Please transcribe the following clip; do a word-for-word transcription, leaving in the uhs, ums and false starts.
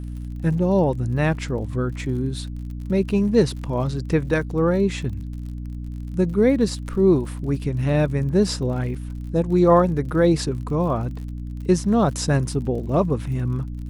and all the natural virtues, making this positive declaration: the greatest proof we can have in this life that we are in the grace of God is not sensible love of Him,